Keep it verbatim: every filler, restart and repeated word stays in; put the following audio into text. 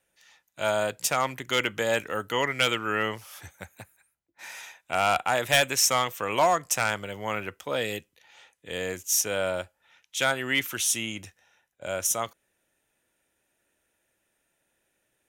Uh, tell them to go to bed or go in another room. uh, I've had this song for a long time and I wanted to play it. It's uh, Johnny Reefer Seed uh, song.